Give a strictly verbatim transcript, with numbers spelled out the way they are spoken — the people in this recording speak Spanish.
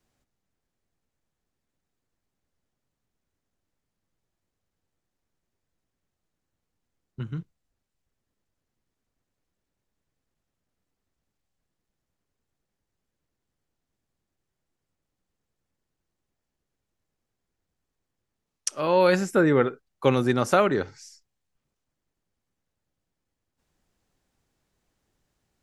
Ujú. Oh, eso está divertido. Con los dinosaurios.